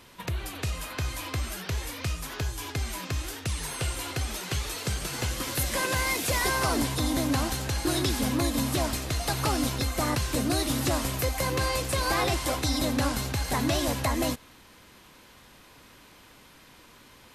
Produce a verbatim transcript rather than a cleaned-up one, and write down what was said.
ダメよダメ。